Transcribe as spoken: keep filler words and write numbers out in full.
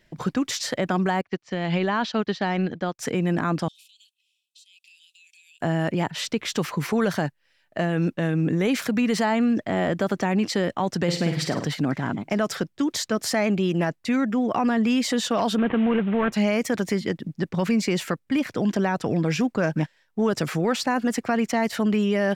op getoetst. En dan blijkt het uh, helaas zo te zijn dat in een aantal uh, ja, stikstofgevoelige Um, um, leefgebieden zijn, uh, dat het daar niet zo al te best mee gesteld is in Noord-Brabant. En dat getoetst, dat zijn die natuurdoelanalyses, zoals het met een moeilijk woord heet. Dat is het, de provincie is verplicht om te laten onderzoeken ja. hoe het ervoor staat met de kwaliteit van die uh,